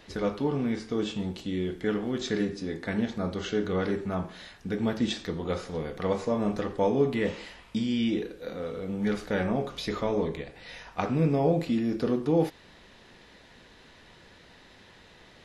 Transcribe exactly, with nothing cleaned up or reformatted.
Литературные источники, в первую очередь, конечно, о душе говорит нам догматическое богословие, православная антропология и э, мирская наука, психология. Одной науки или трудов